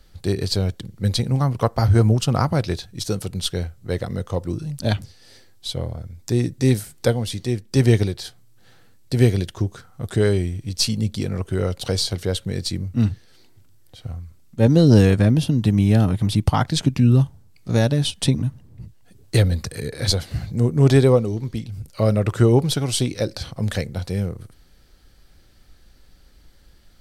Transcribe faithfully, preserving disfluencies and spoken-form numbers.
Det, altså, man tænker, nogle gange vil godt bare høre motoren arbejde lidt, i stedet for at den skal være i gang med at koble ud. Ikke? Ja. Så det, det, der kan man sige, det, det virker lidt, det virker lidt kuk at køre i, i tiende gear, når du kører tres til halvfjerds kilometer i timen. Mm. Så. Hvad med, hvad med sådan det mere, hvad kan man sige, praktiske dyder, hverdagstingene? Jamen, altså, nu, nu er det, det var en åben bil, og når du kører åben, så kan du se alt omkring dig. Det er jo